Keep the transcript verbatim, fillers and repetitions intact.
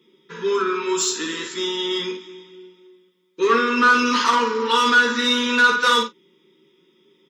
المسرفين قل من حرم زينة